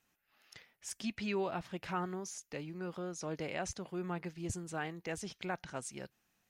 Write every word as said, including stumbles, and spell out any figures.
Scipio Africanus der Jüngere soll der erste Römer gewesen sein, der sich glatt rasiert.